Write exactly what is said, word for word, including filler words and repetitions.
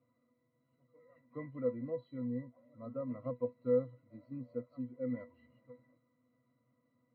Comme vous l'avez mentionné, Madame la rapporteure, des initiatives émergent.